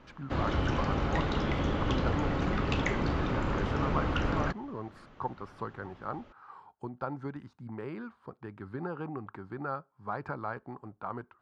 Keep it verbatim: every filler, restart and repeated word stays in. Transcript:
Spielwagen zu beantworten. Aber dann muss ich den Hersteller weiterschreiben, sonst kommt das Zeug ja nicht an. Und dann würde ich die Mail von der Gewinnerinnen und Gewinner weiterleiten und damit